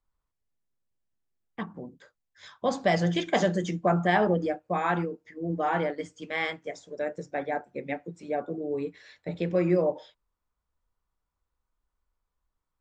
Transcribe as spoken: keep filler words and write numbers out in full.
Appunto. Ho speso circa centocinquanta euro di acquario più vari allestimenti assolutamente sbagliati che mi ha consigliato lui, perché poi io